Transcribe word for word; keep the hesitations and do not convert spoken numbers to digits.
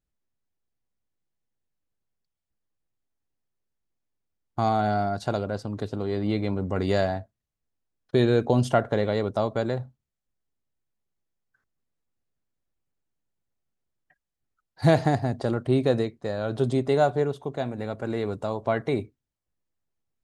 हाँ यार, अच्छा लग रहा है सुन के। चलो ये ये गेम बढ़िया है। फिर कौन स्टार्ट करेगा ये बताओ पहले। चलो ठीक है, देखते हैं। और जो जीतेगा फिर उसको क्या मिलेगा, पहले ये बताओ। पार्टी?